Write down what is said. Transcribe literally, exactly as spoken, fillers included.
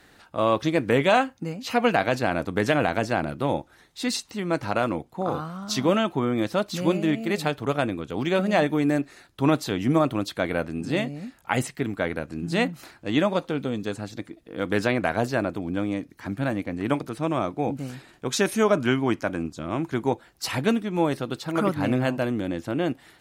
어, 그러니까 내가 네. 샵을 나가지 않아도 매장을 나가지 않아도 씨씨티비만 달아놓고 아. 직원을 고용해서 직원들끼리 네. 잘 돌아가는 거죠. 우리가 흔히 네. 알고 있는 도너츠, 유명한 도너츠 가게라든지 네. 아이스크림 가게라든지 음. 이런 것들도 이제 사실은 매장에 나가지 않아도 운영이 간편하니까 이제 이런 것도 선호하고 네. 역시 수요가 늘고 있다는 점 그리고 작은 규모에서도 창업이 그렇네요. 가능하다는 면에서는